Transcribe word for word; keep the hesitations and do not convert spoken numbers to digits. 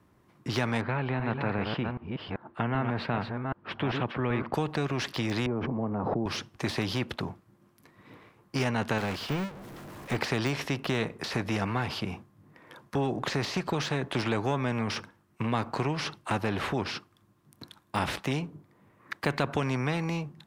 για μεγάλη αναταραχή ανάμεσα στους απλοϊκότερους κυρίως μοναχούς της Αιγύπτου. Η αναταραχή εξελίχθηκε σε διαμάχη που ξεσήκωσε τους λεγόμενους μακρούς αδελφούς. Αυτοί, καταπονημένοι